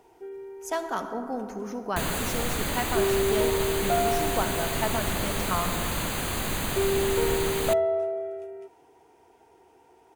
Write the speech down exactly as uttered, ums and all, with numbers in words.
香港公共图书馆自修室开放时间比图书馆的开放时间长。